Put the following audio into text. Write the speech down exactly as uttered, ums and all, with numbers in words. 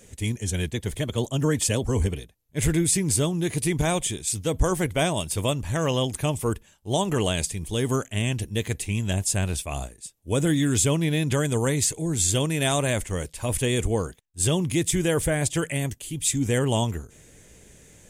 Nicotine is an addictive chemical. Underage sale prohibited. Introducing Zone Nicotine Pouches, the perfect balance of unparalleled comfort, longer-lasting flavor, and nicotine that satisfies. Whether you're zoning in during the race or zoning out after a tough day at work, Zone gets you there faster and keeps you there longer.